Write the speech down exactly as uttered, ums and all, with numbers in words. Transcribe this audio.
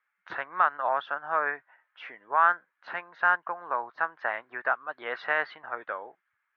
請問我想去荃灣青山公路深井要搭乜嘢車先去到